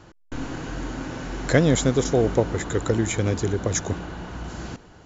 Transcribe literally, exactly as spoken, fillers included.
конечно это слово папочка колючая на теле пачку